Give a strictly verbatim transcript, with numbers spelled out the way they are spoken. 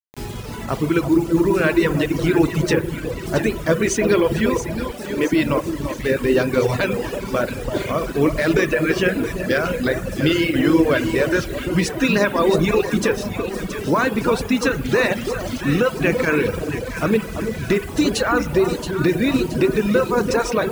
Apabila guru-guru ada yang menjadi hero teacher, I think every single of you, maybe not the, the younger one, but uh, old elder generation, yeah, like me, you, and the others, we still have our hero teachers. Why? Because teachers then love their career. I mean, they teach us, they they really they, they love us just like